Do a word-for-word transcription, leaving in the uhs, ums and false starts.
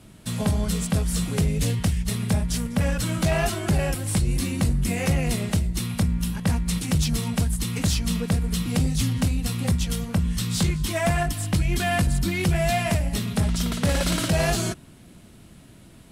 All your stuff's waiting, and that you'll never, ever, ever see me again. I got to get you, what's the issue? Whatever it is you need, I'll get you. She kept screaming, screaming, and that you'll never, ever.